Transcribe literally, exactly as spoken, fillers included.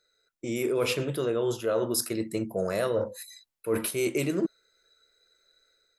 E eu achei muito legal os diálogos que ele tem com ela, porque ele não